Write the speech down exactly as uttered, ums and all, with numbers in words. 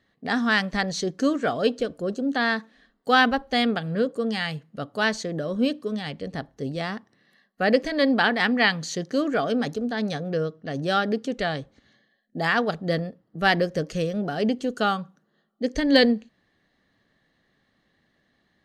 đã hoàn thành sự cứu rỗi cho của chúng ta qua báp têm bằng nước của Ngài và qua sự đổ huyết của Ngài trên thập tự giá. Và Đức Thánh Linh bảo đảm rằng sự cứu rỗi mà chúng ta nhận được là do Đức Chúa Trời đã hoạch định và được thực hiện bởi Đức Chúa Con. Đức Thánh Linh